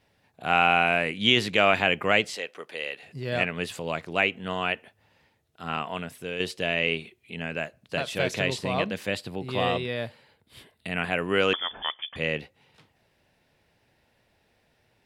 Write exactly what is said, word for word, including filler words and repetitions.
Uh, years ago, I had a great set prepared. Yeah. And it was for like late night uh, on a Thursday, you know, that, that, that showcase thing club? At the festival club. Yeah, yeah. And I had a really prepared.